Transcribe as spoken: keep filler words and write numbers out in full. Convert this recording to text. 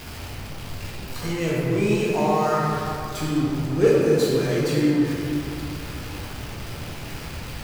And if we are to live this way, to